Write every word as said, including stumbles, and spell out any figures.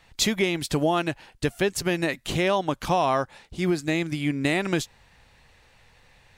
Two games to one. Defenseman Cale Makar, he was named the unanimous